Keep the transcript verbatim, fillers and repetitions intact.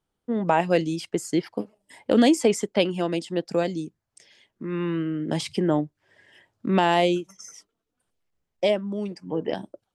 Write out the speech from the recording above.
Um bairro ali específico, eu nem sei se tem realmente metrô ali. Hum, acho que não. Mas é muito moderno.